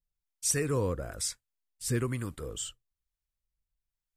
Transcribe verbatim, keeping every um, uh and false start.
Cero horas, cero minutos.